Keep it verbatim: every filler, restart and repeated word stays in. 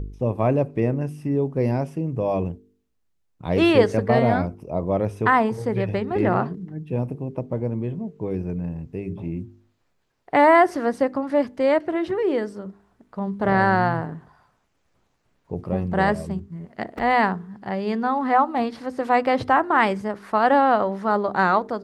Só vale a pena se eu ganhasse em dólar. Aí seria Isso, ganhando. barato. Agora, se eu Aí seria bem converter, melhor. não adianta que eu vou estar pagando a mesma coisa, né? Entendi. É, se você converter é prejuízo. É, Comprar, comprar em comprar dólar. assim. É, é, aí não realmente você vai gastar mais. É, fora o valor, a alta